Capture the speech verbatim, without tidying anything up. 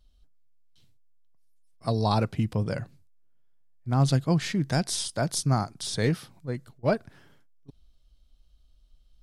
a lot of people there. And I was like, oh shoot, that's that's not safe. Like, what?